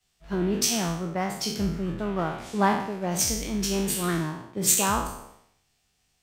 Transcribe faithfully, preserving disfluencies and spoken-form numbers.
ponytail were best to complete the look. Like the rest of Indian's lineup, the Scout